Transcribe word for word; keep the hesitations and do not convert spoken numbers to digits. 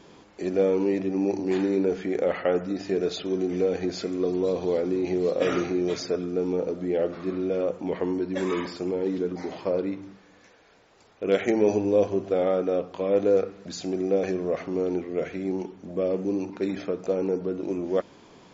إلى أمير المؤمنين في أحاديث رسول الله صلى الله عليه وآله وسلم أبي عبد الله محمد بن إسماعيل البخاري رحمه الله تعالى قال: بسم الله الرحمن الرحيم. باب كيف كان بدء الوحي.